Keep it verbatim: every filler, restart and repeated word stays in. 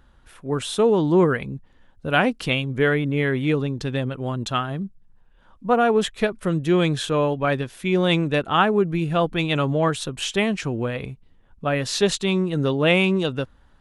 were so alluring that I came very near yielding to them at one time, but I was kept from doing so by the feeling that I would be helping in a more substantial way by assisting in the laying of the